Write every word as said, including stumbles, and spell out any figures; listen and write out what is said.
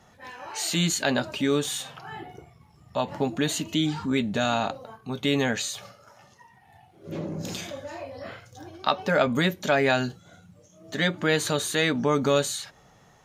seized and accused of complicity with the mutineers. After a brief trial, three priests Jose Burgos,